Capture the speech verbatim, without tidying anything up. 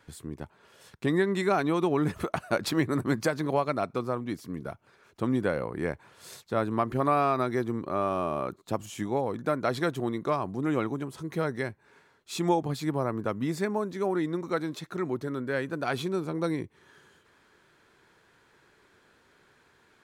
좋습니다. 갱년기가 아니어도 원래 아침에 일어나면 짜증과 화가 났던 사람도 있습니다. 접니다요. 예. 자, 좀 마음 편안하게 좀, 어, 잡수시고, 일단 날씨가 좋으니까 문을 열고 좀 상쾌하게 심호흡 하시기 바랍니다. 미세먼지가 오래 있는 것까지는 체크를 못 했는데, 일단 날씨는 상당히